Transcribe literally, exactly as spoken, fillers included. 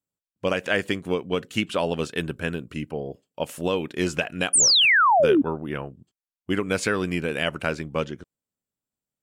But I, I think what, what keeps all of us independent people afloat is that network that we're, you know, we don't necessarily need an advertising budget.